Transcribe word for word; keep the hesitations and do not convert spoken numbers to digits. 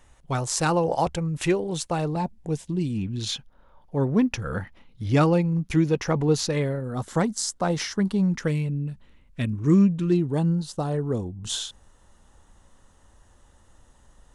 while sallow autumn fills thy lap with leaves, or winter, yelling through the troublous air, affrights thy shrinking train, and rudely rends thy robes.